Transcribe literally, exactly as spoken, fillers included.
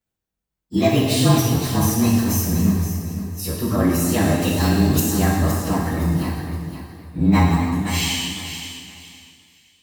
Il avait chance de transmettre son nom, surtout quand le sien était un nom aussi important que le mien. Nana.